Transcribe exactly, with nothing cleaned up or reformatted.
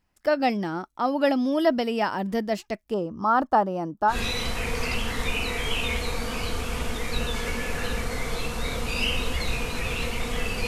ಪುಸ್ತಕಗಳ್ನ ಅವುಗಳ ಮೂಲ ಬೆಲೆಯ ಅರ್ಧದಷ್ಟಕ್ಕೆ ಮಾರ್ತಾರೆ ಅಂತ